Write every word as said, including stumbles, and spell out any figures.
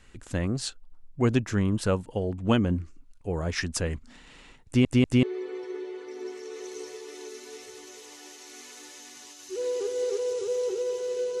things were the dreams of old women, or I should say, the the, the